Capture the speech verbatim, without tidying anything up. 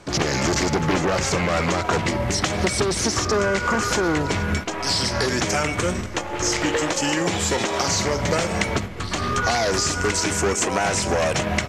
This is the big Rastaman Maccabee. This is Sister Kofu. This is Eddie Tanton speaking to you from Aswad Band. Hi, this is Prince Ford from Aswad.